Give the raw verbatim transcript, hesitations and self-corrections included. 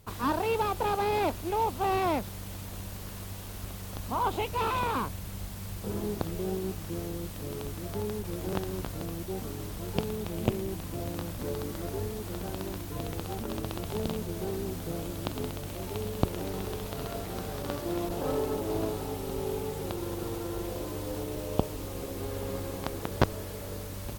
¡Arriba otra vez! ¡Luces! ¡Música!